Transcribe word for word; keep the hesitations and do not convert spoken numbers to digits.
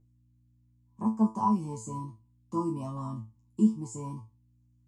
Rakkautta aiheeseen, toimialaan, ihmiseen.